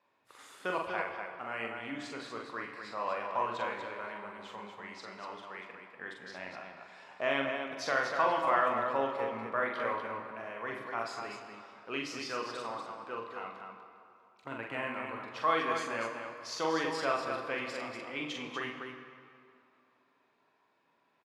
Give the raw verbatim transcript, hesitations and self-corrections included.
Philip Howe, and I am useless with Greek, so I apologise if anyone who's from Greece or knows Greek hears me saying that. Um, it stars Colin Farrell, Nicole Kidman, Barry Keoghan, uh, Rafe Cassidy, Alicia Silverstone, and Bill Camp. And again, I'm going to try this now. The story itself is based on the ancient Greek